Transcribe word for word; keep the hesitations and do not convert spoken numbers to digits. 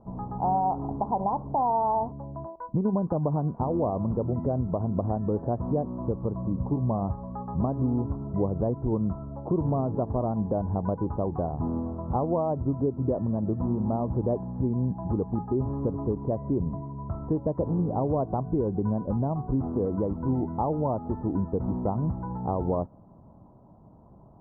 uh, bahan lapar. Minuman tambahan awal menggabungkan bahan-bahan berkhasiat seperti kurma, madu, buah zaitun, kurma zafaran dan habatus sauda. Awa juga tidak mengandungi maltodextrin, gula putih serta kafein. Setakat ini Awa tampil dengan enam perisa iaitu Awa susu unta pisang, Awa